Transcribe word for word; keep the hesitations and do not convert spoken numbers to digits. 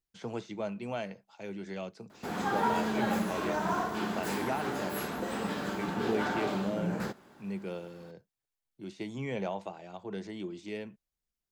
生活习惯，另外还有就是要增要把睡眠调节好，把那个压力调节好，可以通过一些什么那个有些音乐疗法呀，或者是有一些